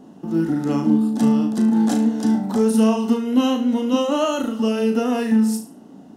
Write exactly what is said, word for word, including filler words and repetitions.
Göz aldımdan munarlayda